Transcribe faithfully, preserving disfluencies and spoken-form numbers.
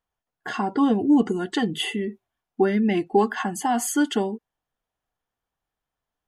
卡顿伍德镇区为美国堪萨斯州